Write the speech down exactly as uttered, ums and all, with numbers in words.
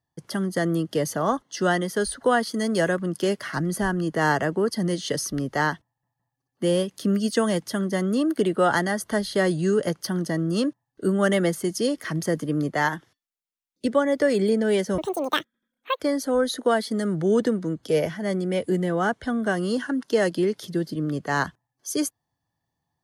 애청자님께서 주 안에서 수고하시는 여러분께 감사합니다 라고 전해주셨습니다. 네, 김기종 애청자님 그리고 아나스타시아 유 애청자님 응원의 메시지 감사드립니다. 이번에도 일리노이에서 편지입니다. 하트앤서울 수고하시는 모든 분께 하나님의 은혜와 평강이 함께하길 기도드립니다. 시스터